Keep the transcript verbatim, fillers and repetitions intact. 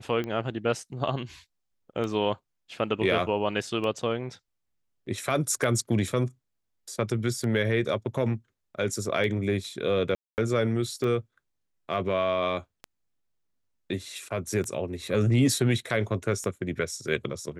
Folgen einfach die besten waren. Also, ich fand der Rückwärtsbau aber nicht so überzeugend. Ich fand's ganz gut. Ich fand, es hatte ein bisschen mehr Hate abbekommen, als es eigentlich äh, der Fall sein müsste. Aber ich fand sie jetzt auch nicht. Also, die ist für mich kein Contester für die beste Serie. Das ist auf jeden Fall.